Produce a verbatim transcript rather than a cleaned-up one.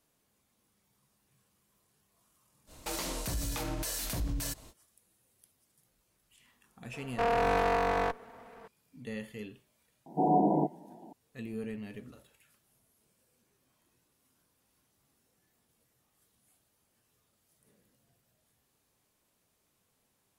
عشان ينتهي داخل اليورينري بلاتر.